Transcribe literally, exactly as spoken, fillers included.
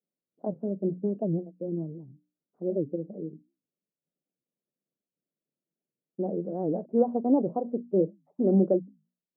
مش عارفة هي كان اسمها كان همتان والّا حاجة زي كده تقريبًا. لأ يبقى لأ في واحدة تانية بحرف الكاف لأم كلثوم.